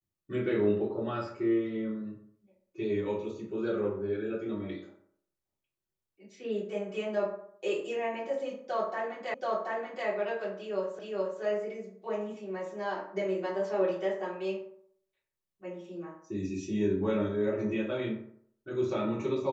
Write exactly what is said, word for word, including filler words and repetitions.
me pegó un poco más que, mm, que otros tipos de rock de, de Latinoamérica. Sí, te entiendo. Eh, y realmente estoy totalmente, totalmente de acuerdo contigo. Digo, Soda Stereo es buenísima, es una de mis bandas favoritas también. Buenísima. Sí, sí, sí, es bueno. De Argentina también me gustaban mucho los